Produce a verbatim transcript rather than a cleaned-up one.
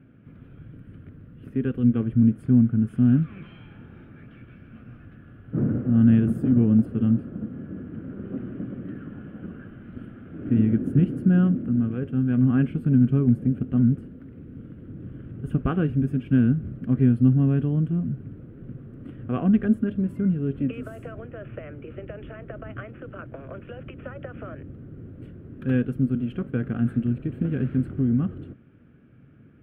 Ich sehe da drin, glaube ich, Munition. Kann das sein? Ah ne, das ist über uns, verdammt. Okay, hier gibt es nichts mehr. Dann mal weiter. Wir haben noch einen Schuss in dem Betäubungsding, verdammt. Das verballer ich ein bisschen schnell. Okay, jetzt nochmal weiter runter. Aber auch eine ganz nette Mission hier. So Geh weiter runter, Sam. Die sind anscheinend dabei einzupacken. Uns läuft die Zeit davon. Äh, dass man so die Stockwerke einzeln durchgeht, finde ich eigentlich ganz cool gemacht.